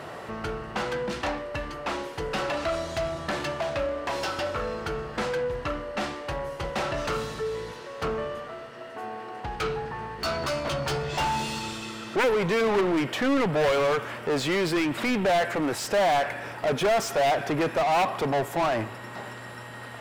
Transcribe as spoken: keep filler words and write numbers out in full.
What we do when we tune a boiler is using feedback from the stack, adjust that to get the optimal flame.